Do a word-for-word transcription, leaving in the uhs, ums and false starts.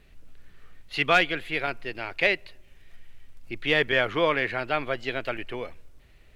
Si bas ils firent une enquête, et puis un jour, les gendarmes vont dire un talutoir.